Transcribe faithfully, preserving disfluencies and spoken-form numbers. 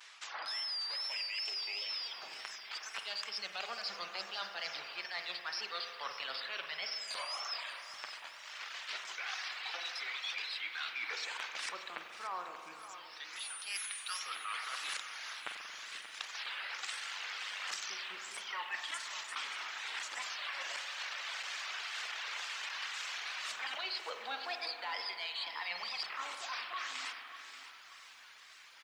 Que sin embargo no se contemplan para infligir daños masivos porque los gérmenes We've witnessed that as a nation. I mean, we have